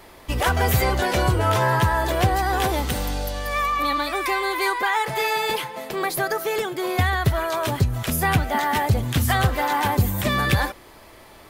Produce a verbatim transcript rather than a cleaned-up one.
Ficava sempre do meu lado. Minha mãe nunca me viu partir, mas todo filho um dia voa. Saudade, saudade.